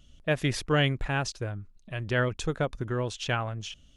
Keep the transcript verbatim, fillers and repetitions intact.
Effie sprang past them, and Darrow took up the girl's challenge.